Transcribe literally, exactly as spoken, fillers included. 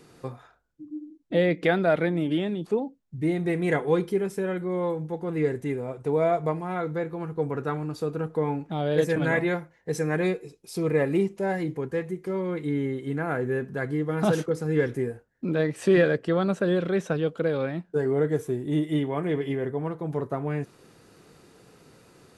Oh, Eh, ¿qué onda, Reni? ¿Bien? ¿Y tú? bien, bien, mira, hoy quiero hacer algo un poco divertido. Te voy a- vamos a ver cómo nos comportamos nosotros con A ver, échamelo. escenarios, escenarios surrealistas, hipotéticos y, y nada, y de, de aquí van a salir cosas divertidas. De, sí, de aquí van a salir risas, yo creo, ¿eh? Seguro que sí. Y, y bueno, y, y ver cómo nos comportamos en...